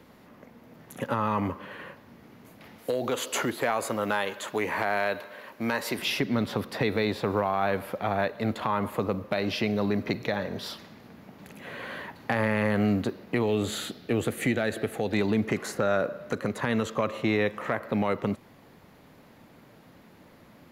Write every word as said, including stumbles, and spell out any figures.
Um, August two thousand eight, we had massive shipments of T Vs arrive uh, in time for the Beijing Olympic Games. And it was, it was a few days before the Olympics that the containers got here, cracked them open.